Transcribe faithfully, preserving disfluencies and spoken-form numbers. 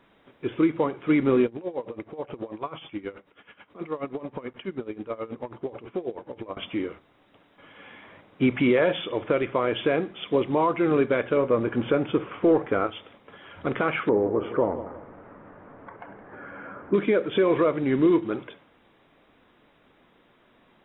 is three point three million lower than quarter one last year and around one point two million down on quarter four of last year. E P S of thirty-five cents was marginally better than the consensus forecast, and cash flow was strong. Looking at the sales revenue movement,